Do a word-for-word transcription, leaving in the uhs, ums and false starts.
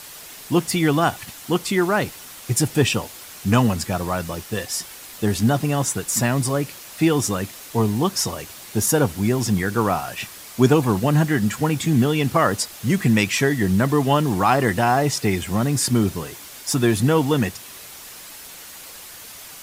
Look to your left. Look to your right. It's official. No one's got a ride like this. There's nothing else that sounds like, feels like, or looks like the set of wheels in your garage. With over one hundred twenty-two million parts, you can make sure your number one ride or die stays running smoothly. So there's no limit